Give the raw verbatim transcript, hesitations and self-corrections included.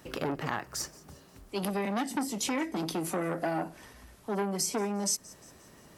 impacts. Thank you very much, Mister Chair. Thank you for uh, holding this hearing this